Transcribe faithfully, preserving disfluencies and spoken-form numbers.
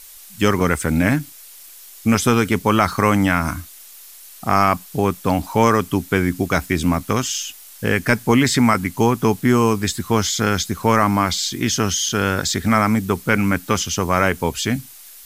Γιώργο Ρεφενέ, γνωστό εδώ και πολλά χρόνια από τον χώρο του παιδικού καθίσματος. Ε, κάτι πολύ σημαντικό, το οποίο δυστυχώς στη χώρα μας ίσως συχνά να μην το παίρνουμε τόσο σοβαρά υπόψη.